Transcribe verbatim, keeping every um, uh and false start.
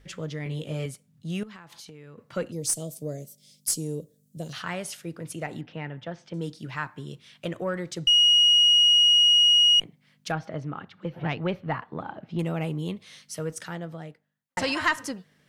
spiritual journey is you have to put your self-worth to the highest frequency that you can of just to make you happy in order to just as much with right. with that love. You know what I mean? So it's kind of like... So you have to